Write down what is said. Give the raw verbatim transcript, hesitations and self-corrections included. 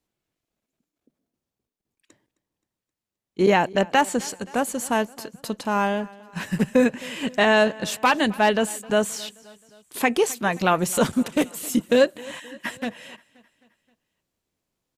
Ja, na, das ist, das ist halt total äh, spannend, weil das, das vergisst man, glaube ich, so ein bisschen.